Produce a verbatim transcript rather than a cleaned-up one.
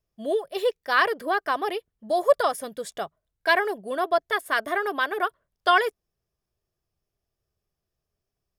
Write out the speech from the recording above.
ମୁଁ ଏହି କାର୍ ଧୁଆ କାମରେ ବହୁତ ଅସନ୍ତୁଷ୍ଟ, କାରଣ ଗୁଣବତ୍ତା ସାଧାରଣ ମାନର ତଳେ